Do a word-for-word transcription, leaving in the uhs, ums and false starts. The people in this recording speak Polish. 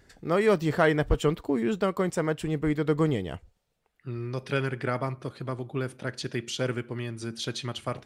No i odjechali na początku i już do końca meczu nie byli do dogonienia. No trener Graban to chyba w ogóle w trakcie tej przerwy pomiędzy trzecim a czwartym